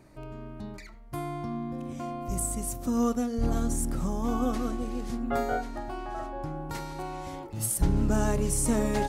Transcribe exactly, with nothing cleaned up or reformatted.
This is for the lost coin. If somebody searching